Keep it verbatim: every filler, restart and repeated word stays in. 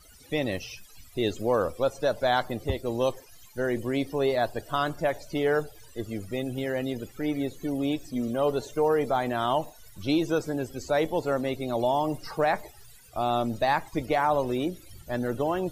finish his work. Let's step back and take a look very briefly at the context here. If you've been here any of the previous two weeks, you know the story by now. Jesus and his disciples are making a long trek um, back to Galilee, and they're going